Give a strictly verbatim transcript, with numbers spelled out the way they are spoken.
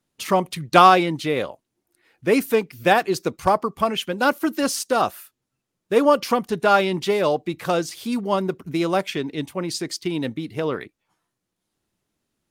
Trump to die in jail. They think that is the proper punishment, not for this stuff. They want Trump to die in jail because he won the, the election in twenty sixteen and beat Hillary.